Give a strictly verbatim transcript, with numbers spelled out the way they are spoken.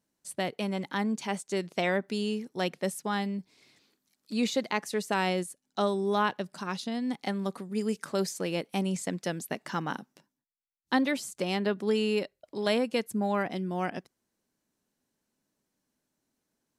that in an untested therapy like this one, you should exercise a lot of caution and look really closely at any symptoms that come up. Understandably, Leah gets more and more upset.